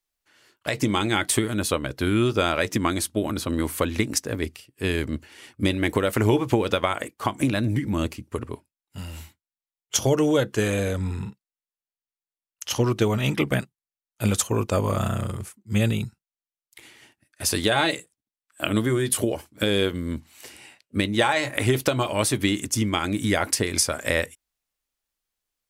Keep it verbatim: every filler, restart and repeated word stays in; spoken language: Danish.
rigtig mange af aktørerne, som er døde. Der er rigtig mange af sporene, som jo for længst er væk. Øhm, men man kunne i hvert fald håbe på, at der var, kom en eller anden ny måde at kigge på det på. Mm. Tror du, at øh, tror du, det var en enkeltmand? Eller tror du, der var mere end en? Altså jeg... Nu er vi ude i tror. Øhm, men jeg hæfter mig også ved de mange iagttagelser af